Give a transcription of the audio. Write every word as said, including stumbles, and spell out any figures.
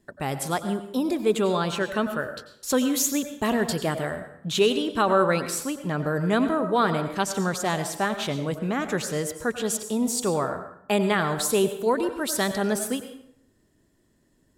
Beds let you individualize your comfort, so you sleep better together. J D Power ranks Sleep Number number one in customer satisfaction with mattresses purchased in-store. And now save forty percent on the Sleep